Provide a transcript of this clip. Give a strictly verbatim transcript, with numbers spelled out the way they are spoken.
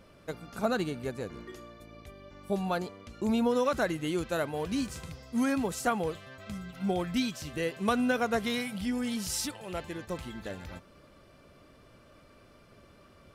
かなり激アツやで。ほんまに海物語で言うたらもうリーチ上も下ももうリーチで真ん中だけ牛一緒なってる時みたいな感じ。